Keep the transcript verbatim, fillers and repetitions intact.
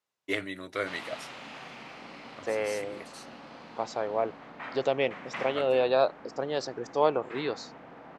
diez minutos de mi casa. No sé si Sí, es- pasa igual. Yo también, extraño de allá, extraño de San Cristóbal los ríos.